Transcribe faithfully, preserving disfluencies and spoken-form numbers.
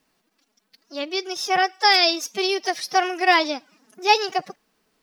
Я бедный сирота из приюта в Штормграде. Дяденька